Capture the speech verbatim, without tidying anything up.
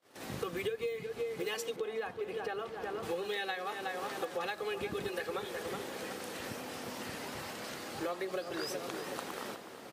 तो वीडियो के विनाश की पूरी आके देखी चलो बहुत मजा लगवा तो पहला कमेंट की क्वेश्चन देखमा ब्लॉग पर